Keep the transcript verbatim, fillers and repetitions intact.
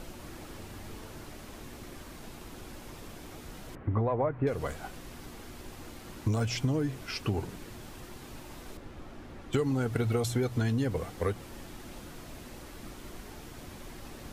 Глава первая. Ночной штурм. Темное предрассветное небо.